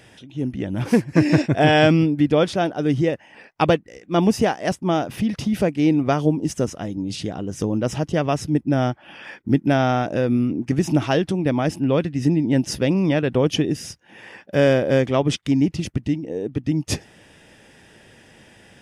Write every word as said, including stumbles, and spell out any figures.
Ich trinke hier ein Bier, ne? ähm, wie Deutschland, also hier, aber man muss ja erstmal viel tiefer gehen, warum ist das eigentlich hier alles so? Und das hat ja was mit einer mit einer ähm, gewissen Haltung der meisten Leute, die sind in ihren Zwängen, ja, der Deutsche ist, äh, äh, glaube ich, genetisch beding- äh, bedingt